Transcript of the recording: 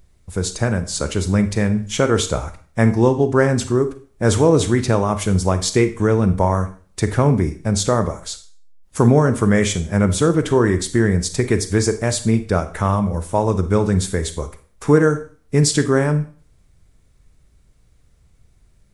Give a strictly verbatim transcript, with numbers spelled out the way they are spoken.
Office tenants such as LinkedIn, Shutterstock, and Global Brands Group, as well as retail options like State Grill and Bar, Tacombi, and Starbucks. For more information and observatory experience tickets, visit s meet dot com or follow the building's Facebook, Twitter, Instagram,